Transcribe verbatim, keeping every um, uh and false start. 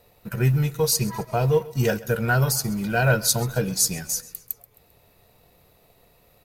rítmico, sincopado y alternado similar al son jalisciense.